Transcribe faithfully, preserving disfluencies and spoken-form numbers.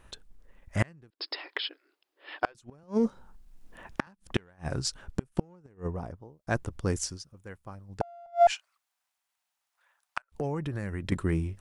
and of detection, as well after as before their arrival at the places of their final destination. An ordinary degree